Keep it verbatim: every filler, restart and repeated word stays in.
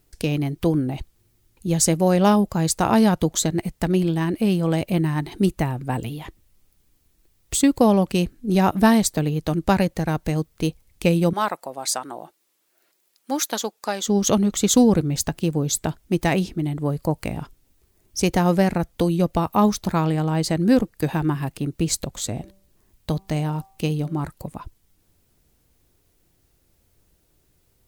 keskeinen tunne, ja se voi laukaista ajatuksen, että millään ei ole enää mitään väliä. Psykologi ja Väestöliiton pariterapeutti Keijo Markova sanoo: mustasukkaisuus on yksi suurimmista kivuista, mitä ihminen voi kokea. Sitä on verrattu jopa australialaisen myrkkyhämähäkin pistokseen, toteaa Keijo Markova.